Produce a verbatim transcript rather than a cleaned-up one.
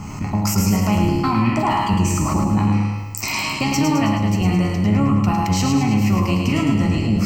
men också släppa in andra i diskussionen. Jag tror att beteendet beror på att personen i fråga i grunden är